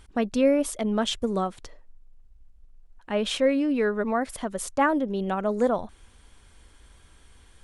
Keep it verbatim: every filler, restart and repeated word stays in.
My dearest and much beloved, I assure you your remarks have astounded me not a little.